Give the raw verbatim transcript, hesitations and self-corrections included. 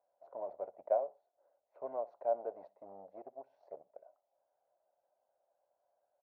com els verticals, són els que han de distingir-vos sempre.